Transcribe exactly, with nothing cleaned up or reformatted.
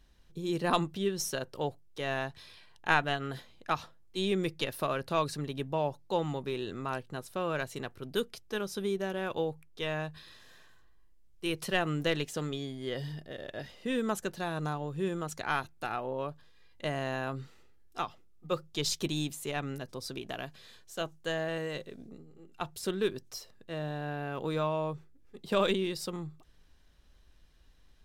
i rampljuset och eh, även, ja, det är ju mycket företag som ligger bakom och vill marknadsföra sina produkter och så vidare, och eh, det är trender liksom i eh, hur man ska träna och hur man ska äta, och eh, ja, böcker skrivs i ämnet och så vidare. Så att eh, absolut. Eh, och jag, jag är ju som